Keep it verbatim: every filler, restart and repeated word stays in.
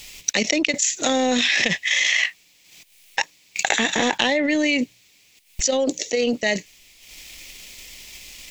I think it's, uh, I, I really don't think that